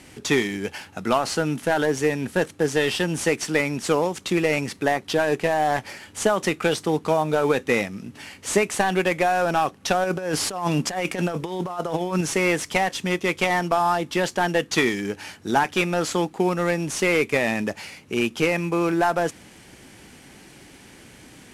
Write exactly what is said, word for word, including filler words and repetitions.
Two. Blossom Fellas in fifth position, six lengths off, two lengths Black Joker, Celtic Crystal Congo with them. six hundred to go, and October's Song taking the bull by the horn says Catch Me If You Can by just under two. Lucky Missile Corner in second. Ikembu Laba